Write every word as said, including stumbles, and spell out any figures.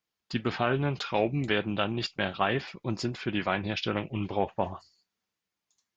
Die befallenen Trauben werden dann nicht mehr reif und sind für die Weinherstellung unbrauchbar.